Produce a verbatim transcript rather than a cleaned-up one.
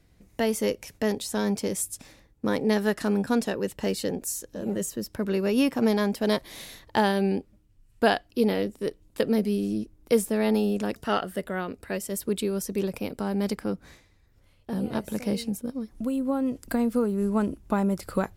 basic bench scientists might never come in contact with patients. And yeah. this was probably where you come in, Antoinette. Um, but, you know, that, that maybe, is there any, like, part of the grant process, would you also be looking at biomedical um, yeah, applications so that way? We want, going forward, we want biomedical